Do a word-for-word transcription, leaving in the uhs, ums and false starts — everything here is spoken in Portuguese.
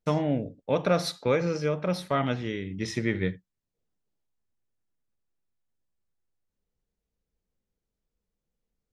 são outras coisas e outras formas de, de se viver.